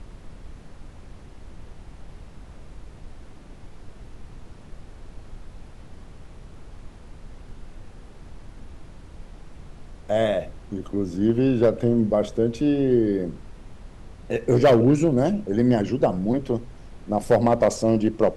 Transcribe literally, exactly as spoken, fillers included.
É, inclusive já tem bastante. é, Eu já uso, né? Ele me ajuda muito na formatação de